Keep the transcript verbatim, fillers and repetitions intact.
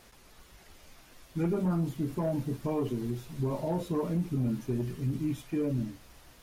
Lindermann's reform proposals were also implemented in East Germany.